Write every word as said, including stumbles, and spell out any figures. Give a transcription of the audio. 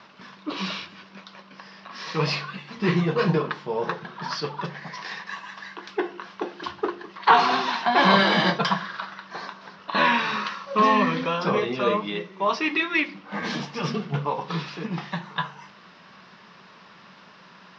What do you do your hand up for? So oh my god, Tony, Tom. Like what's he doing? He doesn't know.